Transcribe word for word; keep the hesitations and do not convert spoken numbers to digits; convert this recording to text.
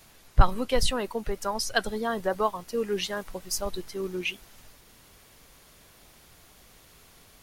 Par vocation et compétence, Adrien est d'abord un théologien et professeur de théologie.